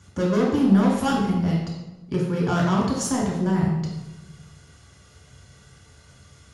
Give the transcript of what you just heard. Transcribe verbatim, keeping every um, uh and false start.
There will be no fun in it if we are out of sight of land.